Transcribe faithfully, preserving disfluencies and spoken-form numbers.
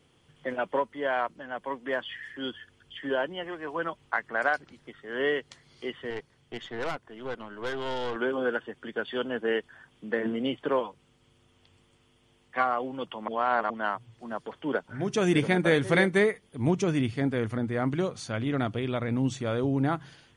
en la propia en la propia ciudadanía. Creo que es bueno aclarar y que se dé ese ese debate. Y bueno, luego luego de las explicaciones de del ministro, cada uno tomará una una postura. Muchos dirigentes del Frente, muchos dirigentes del Frente Amplio salieron a pedir la renuncia de una.